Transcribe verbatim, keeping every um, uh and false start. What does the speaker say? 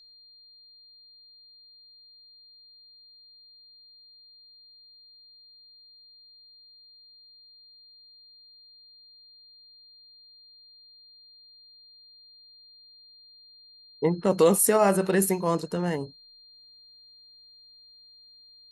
Então, tô ansiosa por esse encontro também.